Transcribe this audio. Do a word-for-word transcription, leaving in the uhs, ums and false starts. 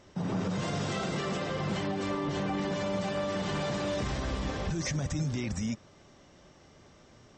Hükümetin verdiği